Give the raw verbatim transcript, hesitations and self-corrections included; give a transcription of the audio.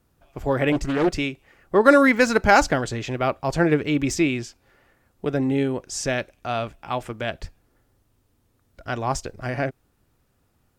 before heading to the O T, where we're going to revisit a past conversation about alternative A B Cs with a new set of alphabet. I lost it. I had